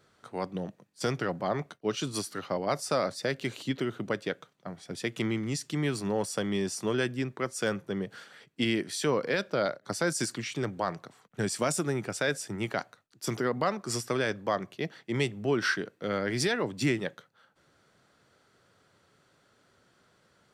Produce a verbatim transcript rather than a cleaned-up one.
в одном. Центробанк хочет застраховаться от всяких хитрых ипотек. Там, со всякими низкими взносами, с ноль целых одна десятая процентами. И все это касается исключительно банков. То есть вас это не касается никак. Центробанк заставляет банки иметь больше э, резервов, денег,